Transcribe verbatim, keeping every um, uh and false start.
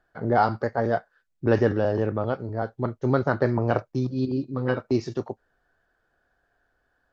nggak sampai kayak belajar-belajar banget, nggak cuman cuman sampai mengerti mengerti secukup